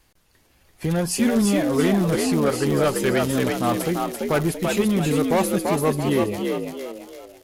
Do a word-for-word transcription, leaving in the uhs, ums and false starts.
Финансирование временных сил Организации Объединенных Наций по обеспечению безопасности в Абьее.